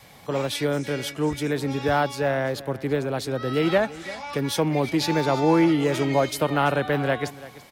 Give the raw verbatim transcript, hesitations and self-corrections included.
Col·laboració entre els clubs i les entitats esportives de la ciutat de Lleida, que en són moltíssimes avui i és un goig tornar a reprendre aquest